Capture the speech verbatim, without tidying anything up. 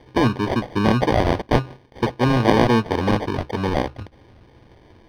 Pentru susținența asta, se pune în valoare informațiile acumulate.